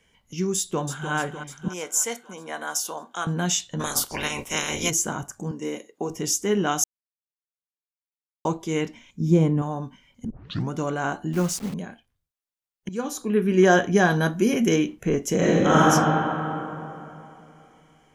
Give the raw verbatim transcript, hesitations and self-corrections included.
just de här nedsättningarna som annars man skulle inte gissa att kunde återställas och genom modala lösningar. Jag skulle vilja gärna be dig, Peter, att